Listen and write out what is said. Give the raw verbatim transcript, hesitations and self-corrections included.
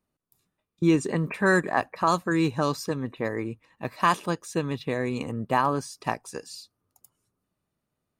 He is interred at Calvary Hill Cemetery, a Catholic cemetery in Dallas, Texas.